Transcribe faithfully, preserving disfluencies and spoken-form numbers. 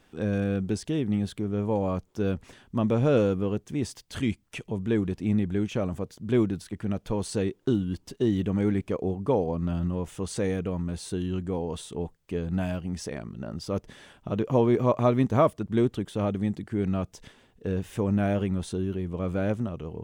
Eh, beskrivningen skulle vara att eh, man behöver ett visst tryck av blodet inne i blodkärlen för att blodet ska kunna ta sig ut i de olika organen och förse dem med syrgas och eh, näringsämnen. Så att hade, har vi, hade vi inte haft ett blodtryck så hade vi inte kunnat eh, få näring och syre i våra vävnader.